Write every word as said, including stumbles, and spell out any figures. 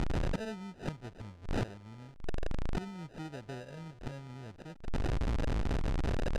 Didn't you see that the